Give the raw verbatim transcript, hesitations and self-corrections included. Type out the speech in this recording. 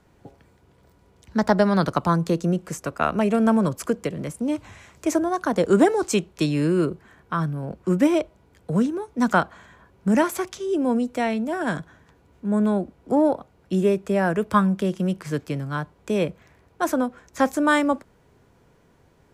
まあ、食べ物とかパンケーキミックスとか、まあ、いろんなものを作ってるんですね。でその中でうべ餅っていうあのうべお芋なんか紫芋みたいなものを入れてあるパンケーキミックスっていうのがあって、まあ、そのさつまいも